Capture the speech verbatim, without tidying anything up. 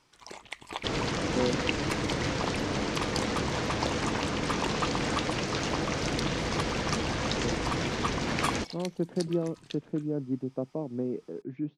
Non, c'est très bien, c'est très bien dit de ta part, mais euh, juste